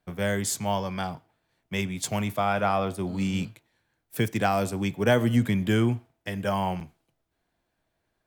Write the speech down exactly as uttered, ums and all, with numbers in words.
a very small amount, maybe twenty-five dollars a week, fifty dollars a week, whatever you can do. And um,